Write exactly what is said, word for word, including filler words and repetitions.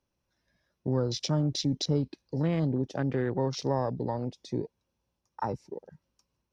was trying to take land which under Welsh law belonged to Ifor.